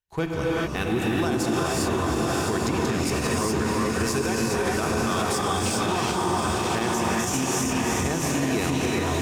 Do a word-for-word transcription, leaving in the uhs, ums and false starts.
quickly, and with less fuss. For details of the program, visit x ray dot com slash